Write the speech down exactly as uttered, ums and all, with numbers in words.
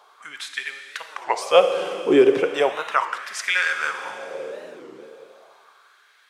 utstyret ta på plass det, og gjøre, jobbe praktisk, eller